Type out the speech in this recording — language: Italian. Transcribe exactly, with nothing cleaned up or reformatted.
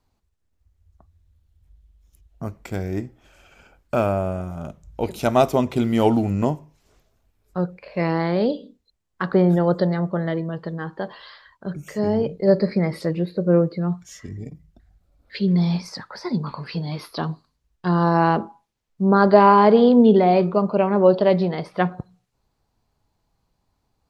Ok. Eh, ho chiamato anche il mio alunno. Ok. Ah, quindi di nuovo torniamo con la rima alternata. Ok, Sì, hai dato finestra, giusto per ultimo? sì. Finestra, cosa rima con finestra? Ah, magari mi leggo ancora una volta la ginestra.